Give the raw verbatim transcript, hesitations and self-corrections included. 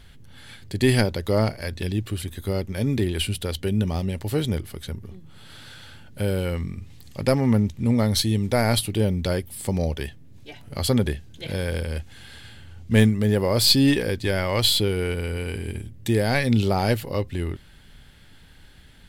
Det er det her, der gør, at jeg lige pludselig kan gøre den anden del, jeg synes, der er spændende, meget mere professionelt, for eksempel. Mm. Øhm, og der må man nogle gange sige, at der er studerende, der ikke formår det. Yeah. Og sådan er det. Yeah. Øh, men, men jeg vil også sige, at jeg også, øh, det er en live oplevelse.